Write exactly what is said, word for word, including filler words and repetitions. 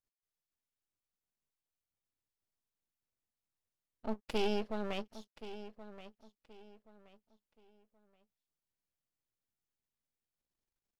اوكي فهمك. اوكي فهمك. اوكي فهمك. اوكي فهمك.